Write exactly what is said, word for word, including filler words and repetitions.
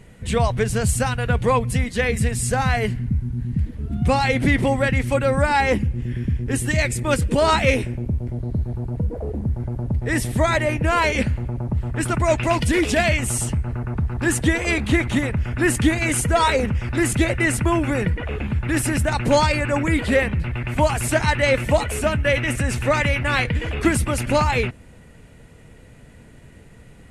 Drop is the sound of the Broke D Js inside. Party people ready for the ride. It's the Xmas party. It's Friday night. It's the Broke Broke D Js. Let's get it kicking. Let's get it started. Let's get this moving. This is that party of the weekend. Fuck Saturday, fuck Sunday. This is Friday night. Christmas party.